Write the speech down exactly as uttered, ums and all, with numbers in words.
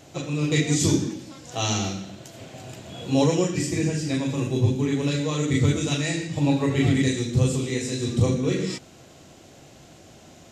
আপোনালোকে কিছু মৰমৰ দৃষ্টিৰে চাই চিনেমাখন উপভোগ কৰিব লাগিব আৰু বিষয়টো জানে সমগ্ৰ পৃথিৱীতে যুদ্ধ চলি আছে যুদ্ধক লৈ